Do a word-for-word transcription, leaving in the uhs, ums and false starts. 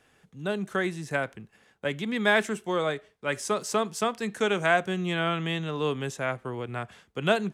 Nothing crazy's happened. Like, give me a mattress where, like, like some, some something could have happened, you know what I mean? A little mishap or whatnot. But nothing